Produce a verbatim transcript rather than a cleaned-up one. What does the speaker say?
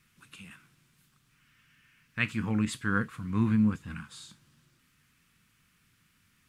we can. Thank you, Holy Spirit, for moving within us.